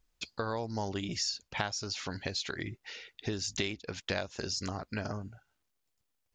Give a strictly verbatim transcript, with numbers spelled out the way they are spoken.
Earl Malise passes from history; his date of death is not known.